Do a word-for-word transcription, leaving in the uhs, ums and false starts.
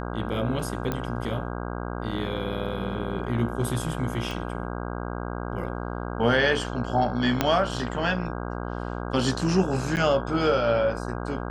Et bah moi c'est pas du tout le cas. Et, euh, et le processus me fait chier, tu vois. Voilà. Ouais, je comprends. Mais moi, j'ai quand même... Enfin, j'ai toujours vu un peu euh, cette